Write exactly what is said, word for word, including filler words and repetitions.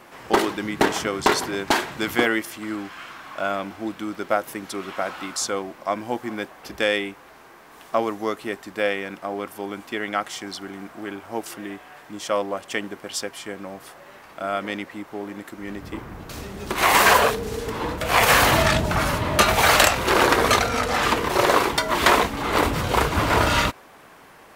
all of the media shows is the, the very few um, who do the bad things or the bad deeds. So I'm hoping that today, our work here today and our volunteering actions will, will hopefully, inshallah, change the perception of uh, many people in the community.